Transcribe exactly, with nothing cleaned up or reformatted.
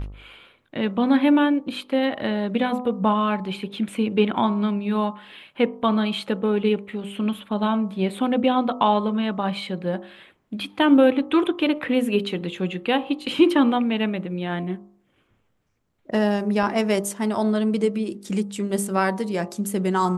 E, Bana hemen işte e, biraz böyle bağırdı, işte kimse beni anlamıyor, hep bana işte böyle yapıyorsunuz falan diye. Sonra bir anda ağlamaya başladı. Cidden böyle durduk yere kriz geçirdi çocuk ya. Hiç hiç anlam veremedim yani. Ee, ya evet, hani onların bir de bir kilit cümlesi vardır ya, kimse beni